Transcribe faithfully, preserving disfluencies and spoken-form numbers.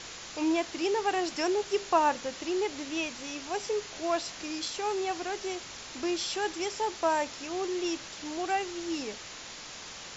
У меня три новорожденных гепарда, три медведя и восемь кошек. И еще у меня вроде бы еще две собаки, улитки, муравьи.